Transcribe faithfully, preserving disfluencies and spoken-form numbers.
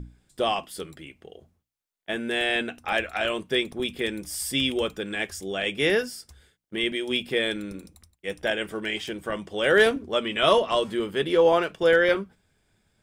stop some people. And then I, I don't think we can see what the next leg is. Maybe we can get that information from Plarium. Let me know. I'll do a video on it, Plarium.